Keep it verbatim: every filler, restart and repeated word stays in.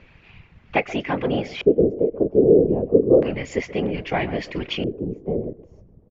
Taxi companies should instead continue their good work in assisting their drivers to achieve these standards.